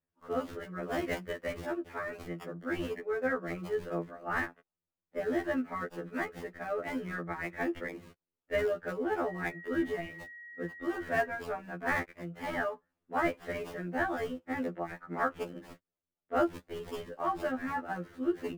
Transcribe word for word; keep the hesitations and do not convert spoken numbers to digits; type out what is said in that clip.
Closely related that they sometimes interbreed where their ranges overlap. They live in parts of Mexico and nearby countries. They look a little like blue jays, with blue feathers on the back and tail, white face and belly, and black markings. Both species also have a floofy